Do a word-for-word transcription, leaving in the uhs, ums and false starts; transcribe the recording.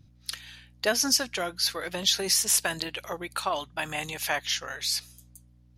Dozens of drugs were eventually suspended or recalled by manufacturers.